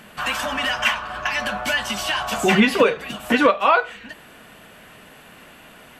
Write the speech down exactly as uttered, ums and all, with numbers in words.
They call me that. I got the branching shot. Well, he's what? He's what? Uh?